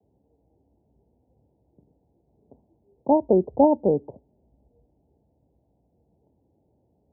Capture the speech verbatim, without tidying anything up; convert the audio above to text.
Капает, капает.